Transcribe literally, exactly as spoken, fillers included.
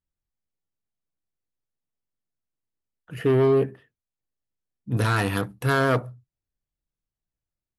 คือได้ครับถ้า